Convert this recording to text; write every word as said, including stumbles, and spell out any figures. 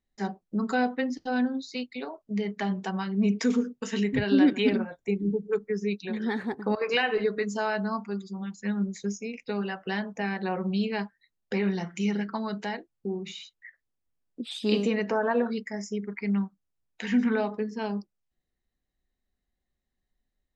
sea, nunca había pensado en un ciclo de tanta magnitud. O sea, literal, la Tierra tiene su propio ciclo. Como que, claro, yo pensaba, no, pues los humanos tenemos nuestro ciclo, la planta, la hormiga, pero la Tierra como tal, uff. Y Sí, tiene toda la lógica, sí, ¿por qué no? Pero no lo había pensado.